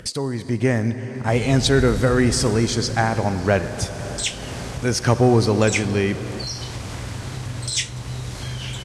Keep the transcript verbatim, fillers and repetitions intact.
Stories begin, I answered a very salacious ad on Reddit. This couple was allegedly